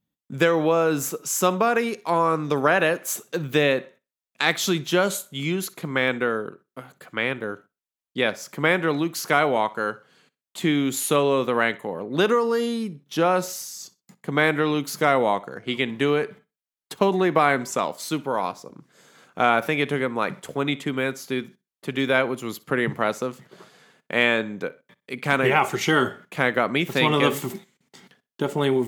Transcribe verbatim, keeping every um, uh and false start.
there was somebody on the Reddits that actually just used Commander, uh, Commander, yes, Commander Luke Skywalker to solo the Rancor. Literally just Commander Luke Skywalker. He can do it totally by himself. Super awesome. Uh, I think it took him like twenty-two minutes to to do that, which was pretty impressive. And it kind of yeah, for sure, kind of got me That's thinking. One of the f- definitely